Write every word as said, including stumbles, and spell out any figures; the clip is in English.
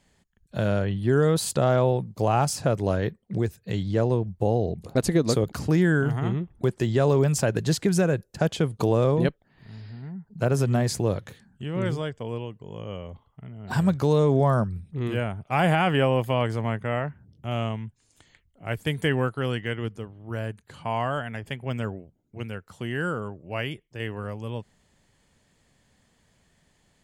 A Euro-style glass headlight with a yellow bulb. That's a good look. So a clear uh-huh. with the yellow inside that just gives that a touch of glow. Yep. Mm-hmm. That is a nice look. You always mm-hmm. like the little glow. I know. I'm a glow worm. Mm. Yeah. I have yellow fogs on my car. Um, I think they work really good with the red car, and I think when they're when they're clear or white, they were a little